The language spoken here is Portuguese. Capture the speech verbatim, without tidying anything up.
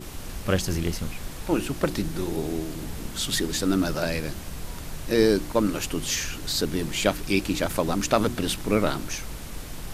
para estas eleições? Pois, o Partido Socialista na Madeira, como nós todos sabemos, já, e aqui já falámos, estava preso por Ramos.